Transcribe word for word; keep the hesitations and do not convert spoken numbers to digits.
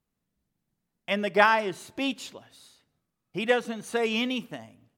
And the guy is speechless. He doesn't say anything.